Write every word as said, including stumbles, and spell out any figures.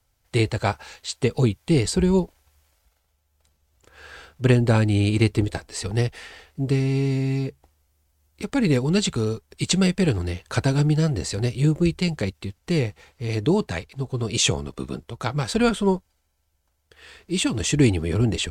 データ化しておいて、それをブレンダーに入れてみたんですよね。で、やっぱりね、同じくいちまいペルのね、型紙なんですよね。ユーブイ 展開って言って、えー、胴体のこの衣装の部分とか、まあそれはその衣装の種類にもよるんでしょ